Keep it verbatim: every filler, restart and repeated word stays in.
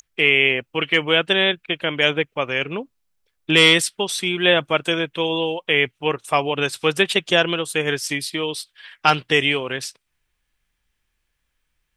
eh, porque voy a tener que cambiar de cuaderno. ¿Le es posible, aparte de todo, eh, por favor, después de chequearme los ejercicios anteriores,